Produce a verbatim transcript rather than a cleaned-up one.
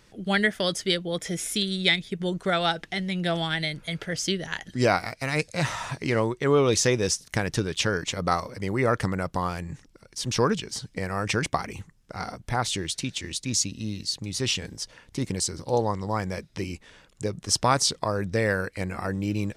wonderful to be able to see young people grow up and then go on and, and pursue that. Yeah. And I, you know, I really say this kind of to the church about, I mean, we are coming up on some shortages in our church body. Uh, pastors, teachers, D C Es, musicians, deaconesses, all along the line, that the, the, the spots are there and are needing